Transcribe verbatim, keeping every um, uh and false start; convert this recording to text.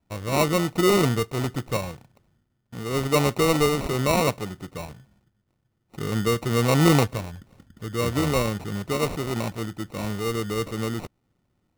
הרג המקרים בפוליטיקאים. יש גם הקרן בערך שאינה על הפוליטיקאים, שהם בעצם מממנים אותם, ודואגים להם שהם יותר עשירים מהפוליטיקאים, ואלה בעצם אלה